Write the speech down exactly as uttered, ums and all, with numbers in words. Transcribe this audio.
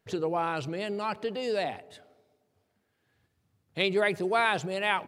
to the wise men not to do that. And he dragged the wise men out